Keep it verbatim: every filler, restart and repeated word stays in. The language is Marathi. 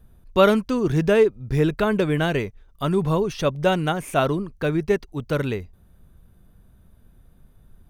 परंतु हृदय भेलकांडविणारे अनुभव शब्दांना सारून कवितेत उतरले.